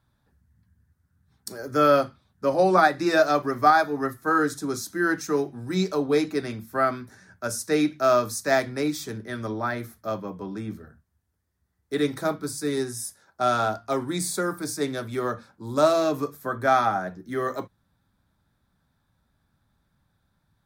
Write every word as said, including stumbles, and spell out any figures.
The, the whole idea of revival refers to a spiritual reawakening from a state of stagnation in the life of a believer. It encompasses uh, a resurfacing of your love for God, your